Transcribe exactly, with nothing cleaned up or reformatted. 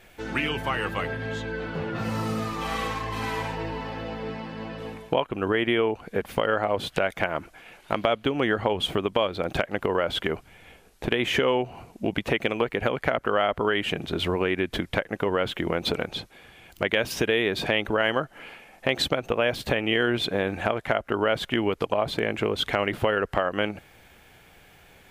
Real firefighters. Welcome to radio at firehouse dot com. I'm Bob Dumel, your host for The Buzz on Technical Rescue. Today's show will be taking a look at helicopter operations as related to technical rescue incidents. My guest today is Hank Reimer. Hank spent the last ten years in helicopter rescue with the Los Angeles County Fire Department.